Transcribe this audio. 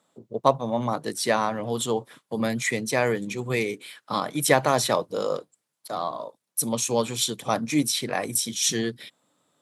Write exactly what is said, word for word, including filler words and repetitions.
我爸爸妈妈的家，然后之后我们全家人就会啊、一家大小的，呃，怎么说，就是团聚起来一起吃